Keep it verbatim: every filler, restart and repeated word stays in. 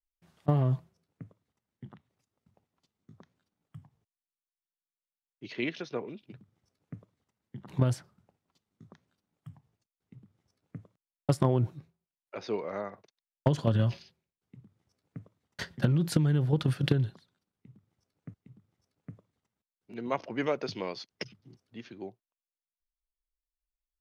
Aha. Wie kriege ich das nach unten? Was? Was nach unten? Achso, ah. Hausrat, ja. Dann nutze meine Worte für Dennis. Ne, mach, probier mal das mal aus. Die Figur.